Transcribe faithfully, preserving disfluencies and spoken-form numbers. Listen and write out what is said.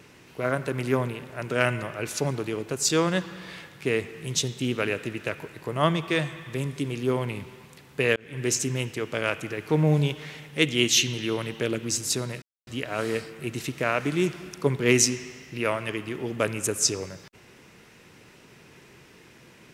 quaranta milioni andranno al fondo di rotazione che incentiva le attività economiche, venti milioni per investimenti operati dai comuni e dieci milioni per l'acquisizione di aree edificabili, compresi gli oneri di urbanizzazione.